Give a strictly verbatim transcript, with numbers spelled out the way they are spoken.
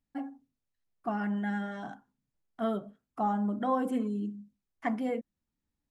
còn ờ ờ, còn một đôi thì thằng kia